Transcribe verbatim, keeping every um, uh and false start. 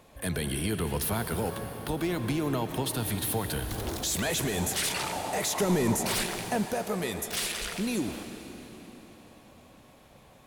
En ben je hierdoor wat vaker op? Probeer Bional Prostavit Forte. Smashmint, Extra Mint en Peppermint. Nieuw.